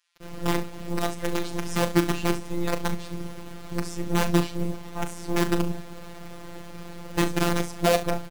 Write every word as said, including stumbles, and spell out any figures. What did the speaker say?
У нас, конечно, все путешествия необычные, но сегодняшние особенно. Без меня сколько